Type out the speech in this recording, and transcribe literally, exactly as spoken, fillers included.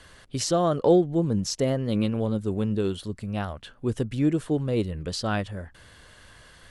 He saw an old woman standing in one of the windows looking out, with a beautiful maiden beside her.